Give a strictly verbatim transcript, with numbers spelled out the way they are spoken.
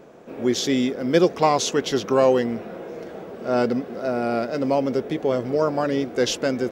We see a middle class which is growing. Uh, the, uh, at the moment that people have more money, they spend it